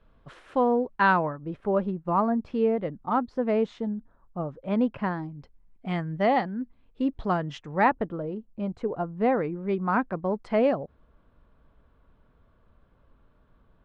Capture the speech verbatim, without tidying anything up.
a full hour before he volunteered an observation of any kind, and then he plunged rapidly into a very remarkable tale.